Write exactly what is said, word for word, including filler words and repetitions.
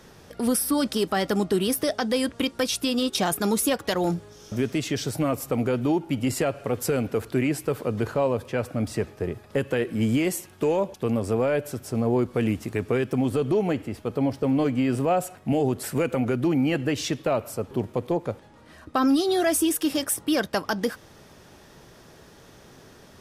высокие, поэтому туристы отдают предпочтение частному сектору. В две тысячи шестнадцатом году пятьдесят процентов туристов отдыхало в частном секторе. Это и есть то, что называется ценовой политикой. Поэтому задумайтесь, потому что многие из вас могут в этом году не досчитаться турпотока. По мнению российских экспертов, отдых